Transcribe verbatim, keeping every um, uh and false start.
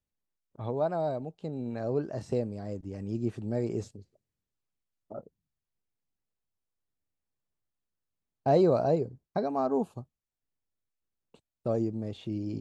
هو انا ممكن اقول اسامي عادي، يعني يجي في دماغي اسم. ايوه ايوه، حاجه معروفه. طيب ماشي.